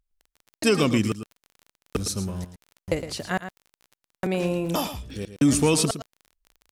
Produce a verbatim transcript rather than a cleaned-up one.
Still gonna be Simone. Bitch, I, I mean, oh, you supposed to